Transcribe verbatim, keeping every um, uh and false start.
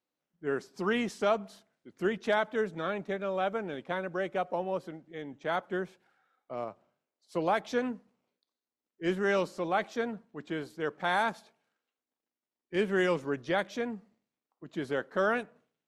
there's three subs, three chapters, nine, ten, eleven, and they kind of break up almost in, in chapters. Uh, selection, Israel's selection, which is their past. Israel's rejection, which is their current.